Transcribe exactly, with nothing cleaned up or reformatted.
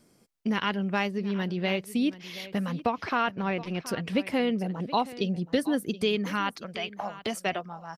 eine Art und Weise, wie man die Welt sieht, wenn man Bock hat, neue Dinge zu entwickeln, wenn man oft irgendwie Business-Ideen hat und denkt, oh, das wäre doch mal